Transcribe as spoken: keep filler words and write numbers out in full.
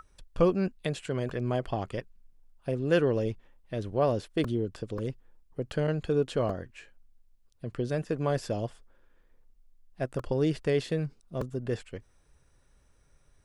potent instrument in my pocket, I literally, as well as figuratively, returned to the charge, and presented myself at the police station of the district.